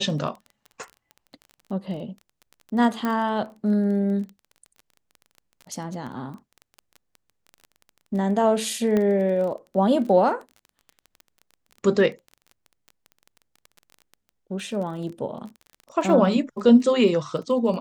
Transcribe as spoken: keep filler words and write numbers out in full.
甚高。OK， 那他嗯，我想想啊，难道是王一博？不对，不是王一博。话说王一博跟邹野有合作过吗？